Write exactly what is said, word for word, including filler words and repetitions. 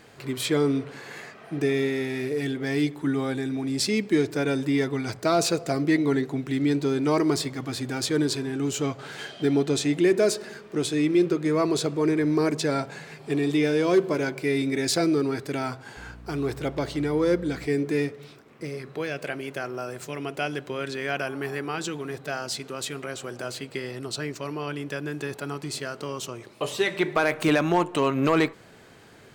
Inscripción del vehículo en el municipio, estar al día con las tasas, también con el cumplimiento de normas y capacitaciones en el uso de motocicletas, procedimiento que vamos a poner en marcha en el día de hoy para que ingresando a nuestra, a nuestra página web la gente eh, pueda tramitarla de forma tal de poder llegar al mes de mayo con esta situación resuelta. Así que nos ha informado el intendente de esta noticia a todos hoy. O sea que para que la moto no le